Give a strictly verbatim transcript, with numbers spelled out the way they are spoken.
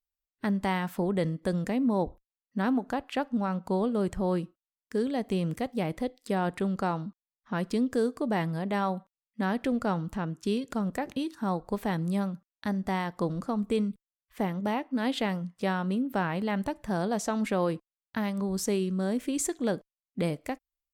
Anh ta phủ định từng cái một, nói một cách rất ngoan cố lôi thôi, cứ là tìm cách giải thích cho Trung Cộng, hỏi chứng cứ của bạn ở đâu, nói Trung Cộng thậm chí còn cắt yết hầu của phạm nhân, anh ta cũng không tin, phản bác nói rằng cho miếng vải làm tắc thở là xong rồi, ai ngu si mới phí sức lực để cắt